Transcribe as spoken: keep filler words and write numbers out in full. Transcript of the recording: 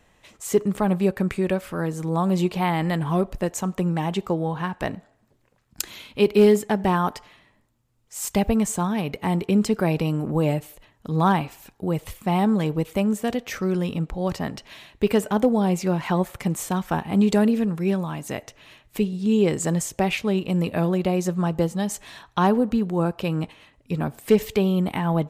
Sit in front of your computer for as long as you can and hope that something magical will happen. It is about stepping aside and integrating with life, with family, with things that are truly important, because otherwise your health can suffer and you don't even realize it. For years, and especially in the early days of my business, I would be working, you know, fifteen hour